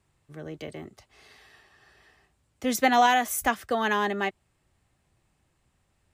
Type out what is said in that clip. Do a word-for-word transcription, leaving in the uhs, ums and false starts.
really didn't. There's been a lot of stuff going on in my